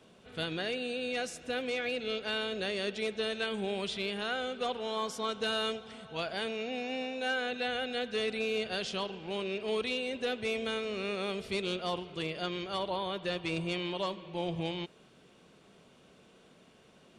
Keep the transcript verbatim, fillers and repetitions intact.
فمن يستمع الآن يجد له شهابا رصدا وأنا لا ندري أشر أريد بمن في الأرض أم أراد بهم ربهم